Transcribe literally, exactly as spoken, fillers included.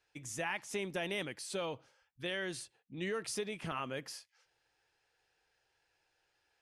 Exact same dynamic. So there's New York City comics